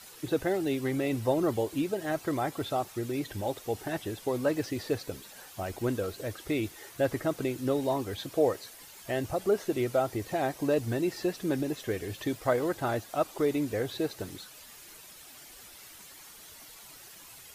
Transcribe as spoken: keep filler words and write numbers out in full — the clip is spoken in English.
apparently remained vulnerable even after Microsoft released multiple patches for legacy systems, like Windows X P, that the company no longer supports. And publicity about the attack led many system administrators to prioritize upgrading their systems.